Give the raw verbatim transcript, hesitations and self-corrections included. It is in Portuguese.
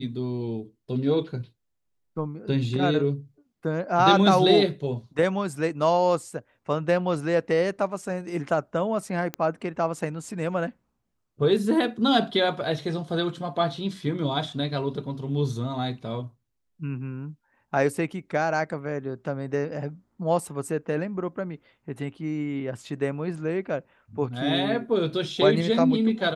e do Tomioka, Tom- Cara, Tanjiro, Tan- ah, Demon tá o Slayer, pô. Demon Slayer. Nossa, falando Demon Slayer, até tava saindo. Ele tá tão assim hypado que ele tava saindo no cinema, né? Pois é, não, é porque a- acho que eles vão fazer a última parte em filme, eu acho, né? Que é a luta contra o Muzan lá e tal. Uhum. Aí eu sei que, caraca, velho, também. de- é- Nossa, você até lembrou pra mim. Eu tenho que assistir Demon Slayer, cara, É, porque pô, eu tô o cheio de anime tá muito anime, bom. cara.